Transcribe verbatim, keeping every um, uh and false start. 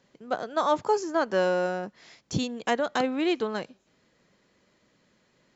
but no of course it's not the teen I don't I really don't like